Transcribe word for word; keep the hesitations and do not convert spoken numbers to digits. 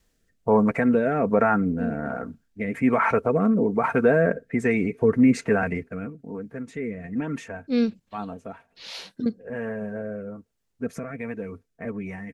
هو المكان ده عبارة عن آه، يعني في بحر طبعا، والبحر ده فيه زي كورنيش كده عليه، تمام، وتمشية يعني ممشى، امم. بمعنى صح. آه، ده بصراحة جامد أوي أوي يعني.